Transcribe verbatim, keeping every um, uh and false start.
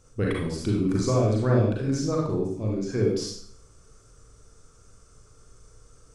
Reginald stood with his eyes round and his knuckles on his hips.